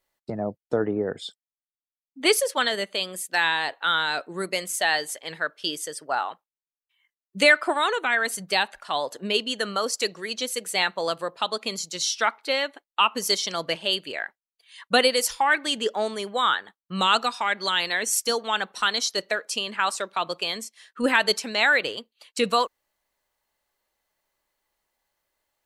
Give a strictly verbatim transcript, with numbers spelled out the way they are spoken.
you know, thirty years. This is one of the things that uh, Rubin says in her piece as well. Their coronavirus death cult may be the most egregious example of Republicans' destructive oppositional behavior. But it is hardly the only one. MAGA hardliners still want to punish the thirteen House Republicans who had the temerity to vote